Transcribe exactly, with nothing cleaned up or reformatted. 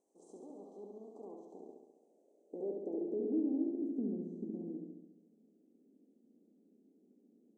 и сидела хлебной крошкой. Вот только и бывает настоящий барин.